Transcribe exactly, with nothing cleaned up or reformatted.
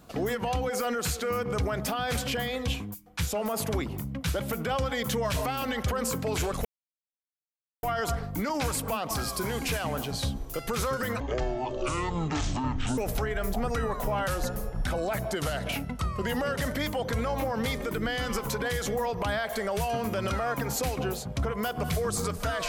We have always understood that when times change, so must we. That fidelity to our founding principles requires new responses to new challenges. That preserving individual freedoms ultimately requires collective action. For the American people can no more meet the demands of today's world by acting alone than American soldiers could have met the forces of fascism